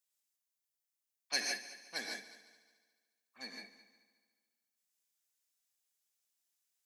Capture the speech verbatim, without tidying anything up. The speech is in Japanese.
はいはい。はいはい。はいはい。